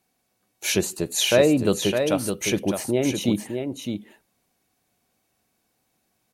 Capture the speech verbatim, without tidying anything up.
Wszyscy trzej dotychczas przykucnięci